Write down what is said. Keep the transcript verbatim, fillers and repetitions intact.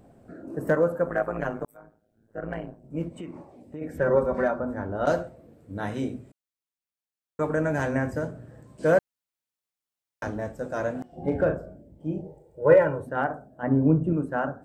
तर सर्वच कपडे आपण घालतो का? तर नाही, निश्चित हे सर्व कपडे आपण घालत नाही. कपडे न घालण्याचं तर घालण्याचं कारण एकच की वयानुसार आणि उंचीनुसार